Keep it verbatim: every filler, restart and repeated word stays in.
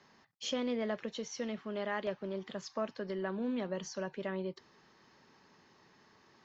Scene della processione funeraria con il trasporto della mummia verso la piramide